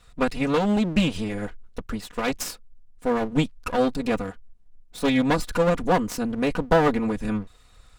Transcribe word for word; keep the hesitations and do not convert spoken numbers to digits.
But he'll only be here, the priest writes, for a week altogether, so you must go at once and make a bargain with him.